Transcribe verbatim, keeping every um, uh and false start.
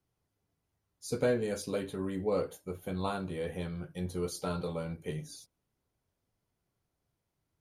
Sibelius later reworked the Finlandia hymn into a stand-alone piece.